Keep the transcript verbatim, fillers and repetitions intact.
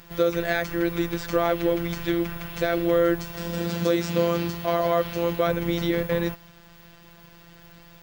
doesn't accurately describe what we do. That word was placed on our art form by the media, and it